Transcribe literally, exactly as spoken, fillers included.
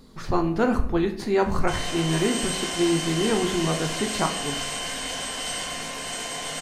Пуҫлантӑрах полици япӑхрах членӗрен преступленийсене уҫӑмлатасси чакнӑ.